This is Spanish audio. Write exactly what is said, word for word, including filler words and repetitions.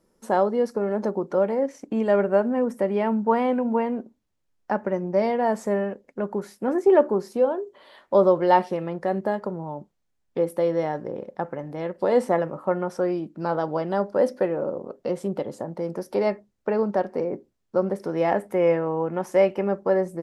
audios con unos locutores y la verdad me gustaría un buen, un buen aprender a hacer locución, no sé si locución o doblaje, me encanta como esta idea de aprender, pues a lo mejor no soy nada buena, pues, pero es interesante. Entonces quería preguntarte dónde estudiaste o no sé, qué me puedes